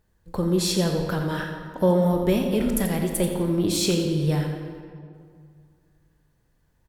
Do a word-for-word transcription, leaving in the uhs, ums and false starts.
Ikũmi cia gũkama. O ng'ombe ĩrutaga lita ikũmi cia iria.